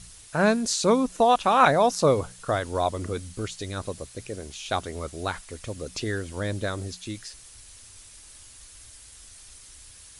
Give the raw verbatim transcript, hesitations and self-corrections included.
"And so thought I also," cried Robin Hood, bursting out of the thicket and shouting with laughter till the tears ran down his cheeks.